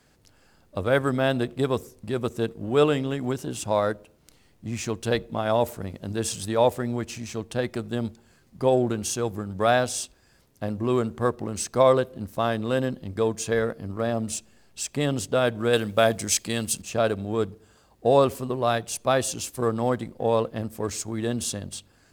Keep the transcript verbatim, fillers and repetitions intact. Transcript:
Of every man that giveth, giveth it willingly with his heart, ye shall take my offering. And this is the offering which ye shall take of them, gold and silver and brass, and blue and purple and scarlet, and fine linen, and goat's hair, and rams' skins dyed red, and badger skins, and shittim wood, oil for the light, spices for anointing oil, and for sweet incense,